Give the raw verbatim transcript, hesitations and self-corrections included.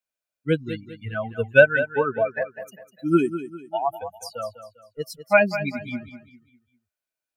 Ridley, you know, the veteran quarterback, that, that's a good offense. So it surprises me that he